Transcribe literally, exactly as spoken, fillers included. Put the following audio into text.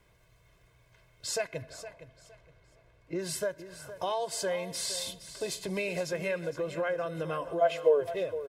Second, is that All Saints, at least to me, has a hymn that goes right on the Mount Rushmore of hymns.